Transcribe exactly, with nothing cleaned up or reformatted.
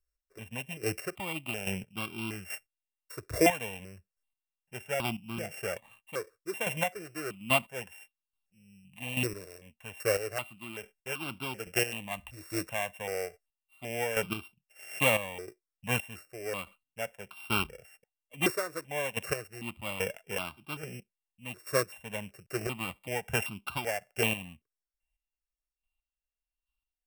is making a triple A game that is supporting the Seven Moon Show. So this has nothing to do with Netflix gaming per se. It has to do with they're going to build a game on P C console for this show versus for Netflix service. This sounds like more like a transmedia play. Yeah, it doesn't make sense for them to deliver a four-person co-op game